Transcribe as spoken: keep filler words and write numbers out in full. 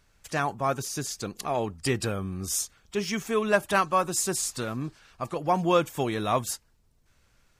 out by the system. Oh, diddums. Does you feel left out by the system? I've got one word for you, loves.